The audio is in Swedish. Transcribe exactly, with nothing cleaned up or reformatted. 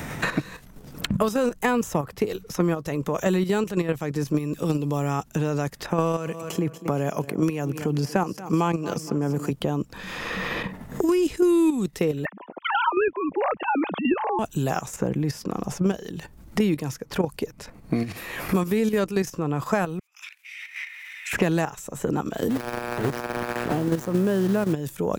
Och sen en sak till som jag har tänkt på. Eller egentligen är det faktiskt min underbara redaktör, klippare och medproducent Magnus som jag vill skicka en wihoo till. Jag läser lyssnarnas mejl. Det är ju ganska tråkigt. Mm. Man vill ju att lyssnarna själva ska läsa sina mejl. Mm. Ni som mejlar mig frågar